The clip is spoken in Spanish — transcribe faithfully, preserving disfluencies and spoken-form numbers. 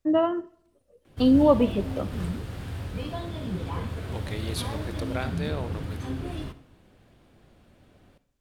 em um objeto. Ok, ¿es un objeto grande o un objeto?